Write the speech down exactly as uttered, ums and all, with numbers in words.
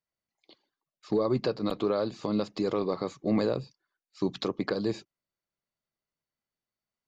Su hábitat natural son las tierras bajas húmedas subtropicales húmedas.